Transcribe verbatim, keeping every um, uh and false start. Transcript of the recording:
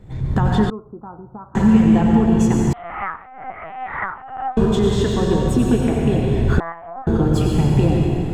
导致录取到离家很远的不理想。不知是否有机会改变和如何去改变。